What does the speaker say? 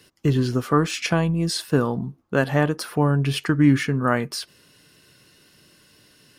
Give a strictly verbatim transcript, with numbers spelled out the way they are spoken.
It is the first Chinese film that had its foreign distribution rights.